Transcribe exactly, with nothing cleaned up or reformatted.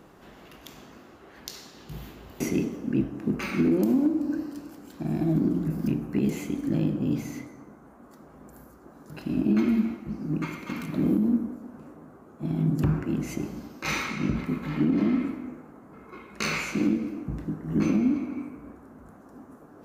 See, we put glue and we paste it like this. Okay, we put glue and we paste it. We put glue, paste it, put glue,